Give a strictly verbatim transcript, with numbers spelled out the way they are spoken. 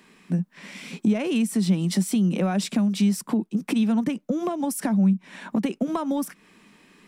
E é isso, gente. Assim, eu acho que é um disco incrível. Não tem uma música ruim. Não tem uma música